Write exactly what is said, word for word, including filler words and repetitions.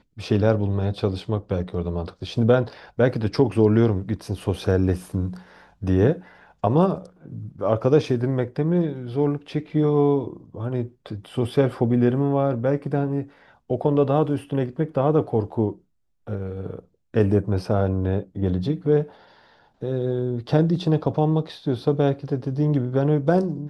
Bir şeyler bulmaya çalışmak belki orada mantıklı. Şimdi ben belki de çok zorluyorum gitsin sosyalleşsin diye. Ama arkadaş edinmekte mi zorluk çekiyor? Hani t- sosyal fobileri mi var? Belki de hani o konuda daha da üstüne gitmek daha da korku e, elde etmesi haline gelecek ve e, kendi içine kapanmak istiyorsa belki de dediğin gibi ben ö- ben